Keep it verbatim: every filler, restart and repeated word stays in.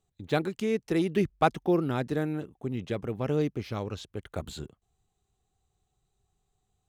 جنگہٕ کہِ ترٛیٚیہِ دۄہہِ پتہٕ کوٚر نادرن کُنہِ جبرٕ ورٲے پشاورس پٮ۪ٹھ قبضہٕ۔